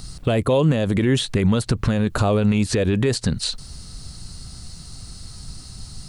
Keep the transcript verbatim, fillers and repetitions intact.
Like all navigators, they must have planted colonies at a distance.